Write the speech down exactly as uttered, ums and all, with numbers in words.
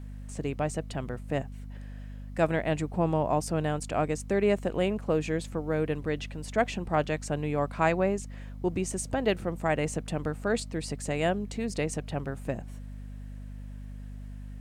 city by September fifth. Governor Andrew Cuomo also announced August thirtieth that lane closures for road and bridge construction projects on New York highways will be suspended from Friday, September first through six a.m., Tuesday, September fifth.